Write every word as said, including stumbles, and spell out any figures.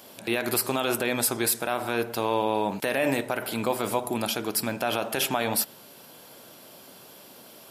Jak doskonale zdajemy sobie sprawę, to tereny parkingowe wokół naszego cmentarza też mają